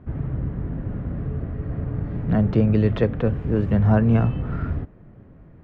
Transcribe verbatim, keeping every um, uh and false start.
ninety angle retractor used in hernia.